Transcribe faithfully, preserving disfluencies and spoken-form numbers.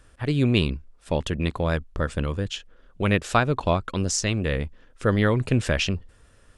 "How do you mean?" faltered Nikolai Parfenovitch. "When at five o'clock on the same day, from your own confession,